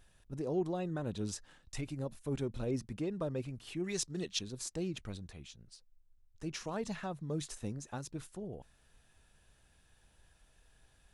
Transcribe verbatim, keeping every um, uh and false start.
but the old line managers taking up photoplays begin by making curious miniatures of stage presentations. They try to have most things as before.